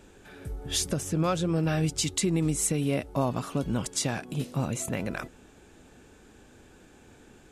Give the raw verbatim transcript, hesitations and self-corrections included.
Što se možemo navići, čini mi se, je ova hladnoća i ovaj sneg na